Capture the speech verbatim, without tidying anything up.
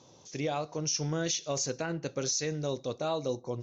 El industrial consumeix el setanta per cent del total del consum.